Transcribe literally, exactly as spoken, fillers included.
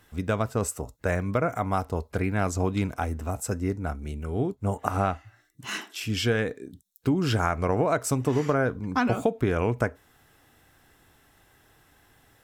vydavateľstvo Tembr a má to trinásť hodín aj dvadsaťjeden minút. No a čiže tu žánrovo, ak som to dobre ano. pochopil, tak